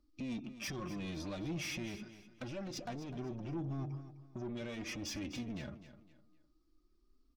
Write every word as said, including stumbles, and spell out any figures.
и черные и зловещие, жались они друг к другу в умирающем свете дня.